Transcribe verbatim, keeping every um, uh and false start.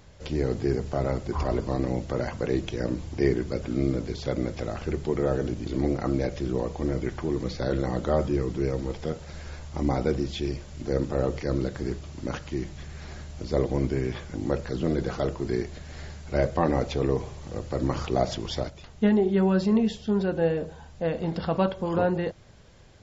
کې د لپاره د طالبانو په رهبرۍ کې هم ډېر بدلونونه د سر نه تر اخره پورې راغلي دي. زموږ امنیتي ځواکونه د ټولو مسایل نه آګاه دي او دوی هم ورته آماده دي چې دویم پړاو کې هم لکه د مخکې ځل غوندې مرکزونه د خلکو د رایې پاڼو اچولو پر مخ خلاص وساتي. یعنې یوازینۍ ستونزه د انتخاباتو په وړاندې